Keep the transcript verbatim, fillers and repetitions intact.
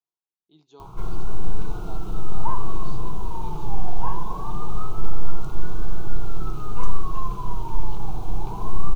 Il gioco è stato presentato da Marvel